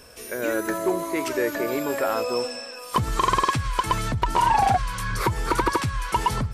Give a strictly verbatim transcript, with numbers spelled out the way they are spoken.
Uh, de tong tegen de gehemelte aanzo.